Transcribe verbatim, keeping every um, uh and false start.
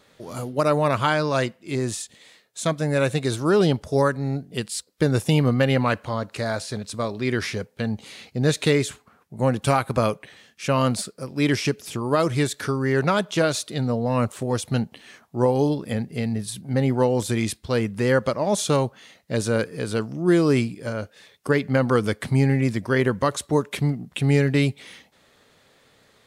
Uh, what I want to highlight is something that I think is really important. It's been the theme of many of my podcasts, and it's about leadership. And in this case, we're going to talk about Sean's leadership throughout his career, not just in the law enforcement role and in his many roles that he's played there, but also as a as a really uh, great member of the community, the greater Bucksport com community.